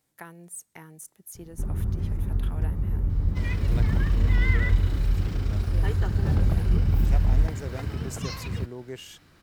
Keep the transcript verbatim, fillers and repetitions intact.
ganz ernst. Bezieh das auf dich und vertraue deinem Herrn. Ich habe eingangs erwähnt, du bist ja psychologisch